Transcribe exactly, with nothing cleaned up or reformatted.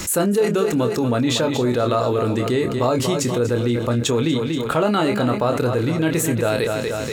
ಸಂಜಯ್ ದತ್ ಮತ್ತು ಮನಿಷಾ ಕೊಯಿರಾಲಾ ಅವರೊಂದಿಗೆ ಬಾಘಿ ಚಿತ್ರದಲ್ಲಿ ಪಂಚೋಲಿ ಖಳನಾಯಕನ ಪಾತ್ರದಲ್ಲಿ ನಟಿಸಿದ್ದಾರೆ.